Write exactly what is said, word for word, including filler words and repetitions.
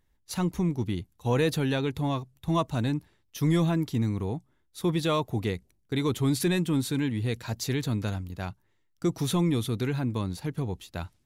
상품 구비, 거래 전략을 통합, 통합하는 중요한 기능으로 소비자와 고객, 그리고 존슨 앤 존슨을 위해 가치를 전달합니다. 그 구성 요소들을 한번 살펴봅시다.